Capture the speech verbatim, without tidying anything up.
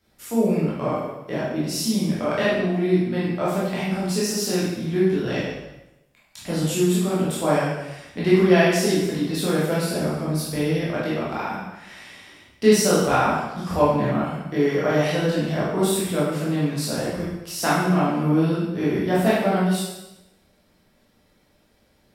fon og ja, medicin og alt muligt, men og for, han kom til sig selv i løbet af altså tyve sekunder, tror jeg. Men det kunne jeg ikke se, fordi det så jeg først, da jeg var kommet tilbage, og det var bare, det sad bare i kroppen af mig. Øh, og jeg havde den her osteklokke-fornemmelse, og jeg kunne ikke samle mig om noget. Øh, jeg fandt godt nok